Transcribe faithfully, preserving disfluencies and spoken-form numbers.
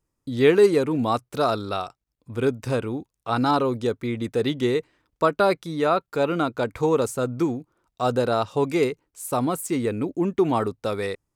ಎಳೆಯರು ಮಾತ್ರ ಅಲ್ಲ, ವೃದ್ಧರು, ಅನಾರೋಗ್ಯ ಪೀಡಿತರಿಗೆ ಪಟಾಕಿಯ ಕರ್ಣಕಠೋರ ಸದ್ದು, ಅದರ ಹೊಗೆ ಸಮಸ್ಯೆಯನ್ನು ಉಂಟುಮಾಡುತ್ತವೆ.